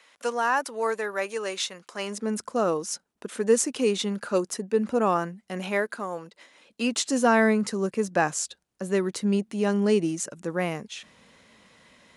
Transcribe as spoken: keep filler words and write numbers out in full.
The lads wore their regulation plainsmen's clothes, but for this occasion coats had been put on and hair combed, each desiring to look his best, as they were to meet the young ladies of the ranch.